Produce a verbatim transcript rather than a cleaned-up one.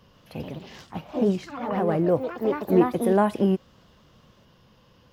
taken. I hate how I look. I mean, it's a lot easier.